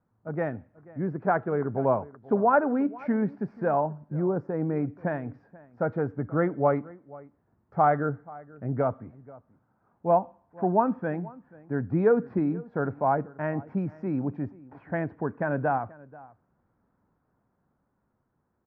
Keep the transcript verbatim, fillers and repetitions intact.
Again, use the calculator below. So why do we choose to sell U S A-made tanks such as the Great White, Tiger, and Guppy? Well, for one thing, they're D O T certified and T C, which is Transport Canada,